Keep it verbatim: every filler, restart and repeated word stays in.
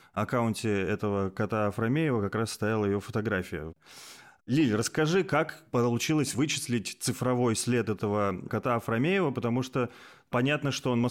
аккаунте этого кота Афромеева как раз стояла ее фотография. Лиль, расскажи, как получилось вычислить цифровой след этого кота Афромеева, потому что понятно, что он